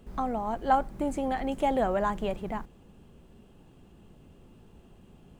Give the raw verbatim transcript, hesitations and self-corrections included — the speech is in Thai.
เอาเหรอแล้วจริงๆนะอันนี้แกเหลือเวลากี่อาทิตย์อะ